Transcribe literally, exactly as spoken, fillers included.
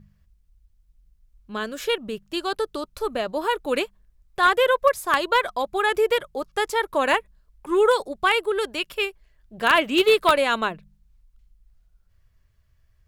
মানুষের ব্যক্তিগত তথ্য ব্যবহার করে তাদের ওপর সাইবার অপরাধীদের অত্যাচার করার ক্রুর উপায়গুলো দেখে গা রি রি করে আমার।